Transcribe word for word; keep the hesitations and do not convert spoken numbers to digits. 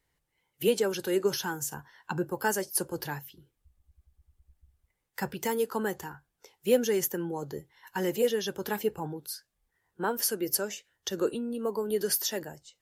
Wiedział, że to jego szansa, aby pokazać, co potrafi. Kapitanie Kometa, wiem, że jestem młody, ale wierzę, że potrafię pomóc. Mam w sobie coś, czego inni mogą nie dostrzegać.